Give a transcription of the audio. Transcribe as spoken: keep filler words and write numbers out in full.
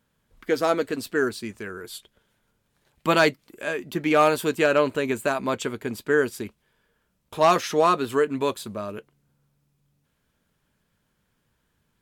because I'm a conspiracy theorist. But I, uh, to be honest with you, I don't think it's that much of a conspiracy. Klaus Schwab has written books about it.